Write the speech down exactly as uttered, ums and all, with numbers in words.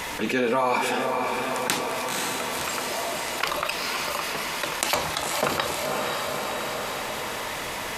You get it off.